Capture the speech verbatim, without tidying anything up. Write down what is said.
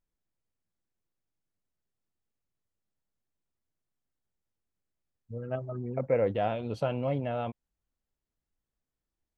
Una mamila, pero ya, o sea, no hay nada